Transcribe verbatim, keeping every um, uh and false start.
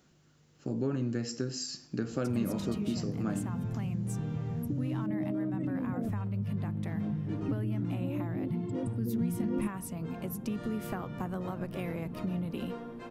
For bond investors, the fall may offer peace of mind. South Plains. We honor and remember our founding conductor, William A. Herod, whose recent passing is deeply felt by the Lubbock area community.